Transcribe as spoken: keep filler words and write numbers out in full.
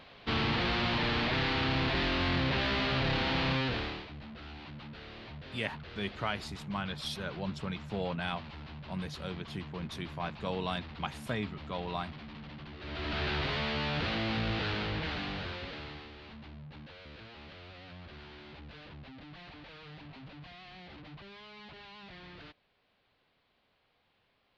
Yeah, the price is minus uh, one twenty-four now on this over two point two five goal line. My favourite goal line.